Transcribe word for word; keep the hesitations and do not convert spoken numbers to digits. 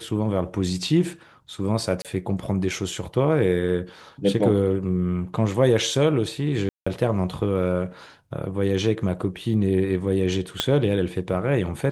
souvent vers le positif. Souvent, ça te fait comprendre des choses sur toi. Et je sais D'accord. que hum, quand je voyage seul aussi, j'alterne entre euh, euh, voyager avec ma copine et, et voyager tout seul. Et elle, elle fait pareil. En fait,